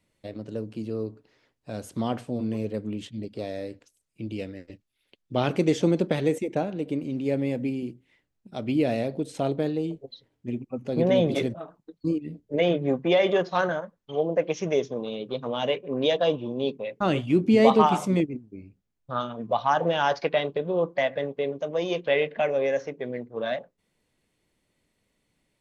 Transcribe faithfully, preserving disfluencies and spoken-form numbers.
है, मतलब कि जो स्मार्टफोन ने रेवोल्यूशन लेके आया है इंडिया में। बाहर के देशों में तो पहले से था, लेकिन इंडिया में अभी अभी आया है, कुछ साल पहले ही। मेरे को लगता है कि इतने नहीं पिछले नहीं है। नहीं, यूपीआई जो था ना, वो मतलब किसी देश में नहीं है, कि हमारे इंडिया का यूनिक है। हाँ, यूपीआई तो किसी बाहर, में भी नहीं है। हाँ बाहर में आज के टाइम पे भी वो टैप एंड पे, मतलब वही है, क्रेडिट कार्ड वगैरह से पेमेंट हो रहा है।